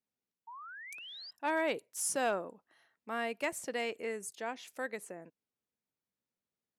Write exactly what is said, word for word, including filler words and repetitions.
All right, so my guest today is Josh Ferguson.